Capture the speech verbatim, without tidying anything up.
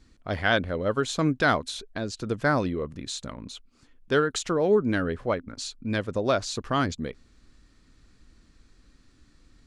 I had, however, some doubts as to the value of these stones. Their extraordinary whiteness nevertheless surprised me.